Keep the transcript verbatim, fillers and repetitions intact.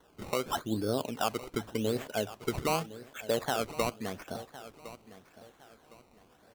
Volksschule und arbeitete zunächst als Tischler, später als Werkmeister.